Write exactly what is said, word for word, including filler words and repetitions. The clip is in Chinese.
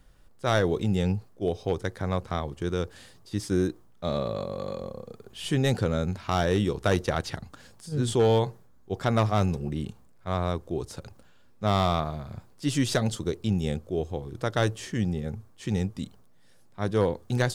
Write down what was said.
在我一年过后再看到他，我觉得其实呃训练可能还有待加强，只是说我看到他的努力，看到他的过程。那继续相处个一年过后，大概去年去年底，他就应该